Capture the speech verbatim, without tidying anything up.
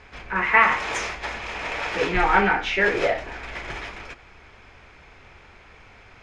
a hat. But you know, I'm not sure yet.